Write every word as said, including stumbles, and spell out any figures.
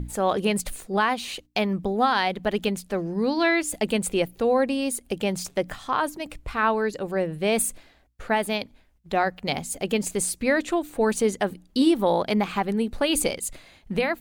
So against flesh and blood, but against the rulers, against the authorities, against the cosmic powers over this present darkness, against the spiritual forces of evil in the heavenly places. Therefore,